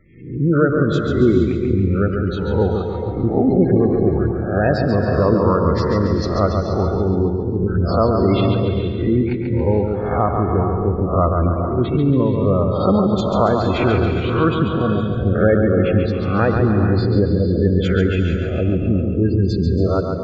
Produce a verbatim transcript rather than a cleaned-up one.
In your reference big, in your reference whole, you won't make a report or ask him about Bellegarde extending his project portfolio with the consolidation of the big, old, copper-built property, which came of uh, somewhat surprising shareholders. First and foremost, congratulations. I think this is another demonstration of your business is not